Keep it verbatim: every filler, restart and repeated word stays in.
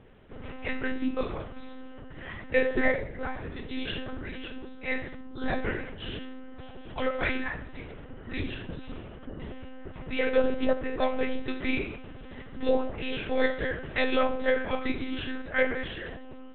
Every book the classification regions is leverage or financing regions. The ability of the company to pay both a short-term and long-term obligations are measured